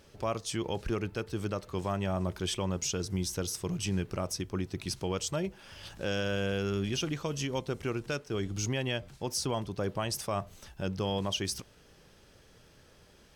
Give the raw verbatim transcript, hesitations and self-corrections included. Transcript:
W oparciu o priorytety wydatkowania nakreślone przez Ministerstwo Rodziny, Pracy i Polityki Społecznej. Jeżeli chodzi o te priorytety, o ich brzmienie, odsyłam tutaj Państwa do naszej strony.